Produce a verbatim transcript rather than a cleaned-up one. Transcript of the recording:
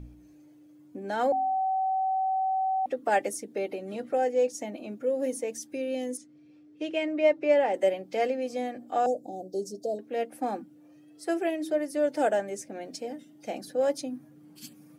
Now to participate in new projects and improve his experience, he can be appear either in television or on digital platform. So friends, what is your thought on this comment here? Thanks for watching.